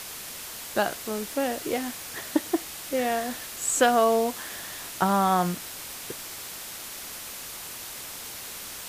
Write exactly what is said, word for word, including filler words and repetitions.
That was it, yeah. Yeah. So, um,